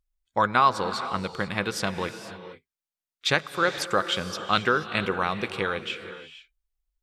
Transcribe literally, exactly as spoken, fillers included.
or nozzles on the printhead assembly. Check for obstructions under and around the carriage.